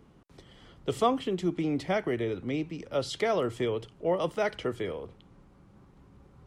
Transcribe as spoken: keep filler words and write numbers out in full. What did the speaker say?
The function to be integrated may be a scalar field or a vector field.